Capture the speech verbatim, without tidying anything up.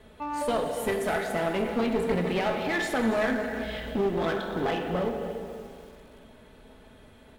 So, since our sounding point is going to be out here somewhere, we want light low,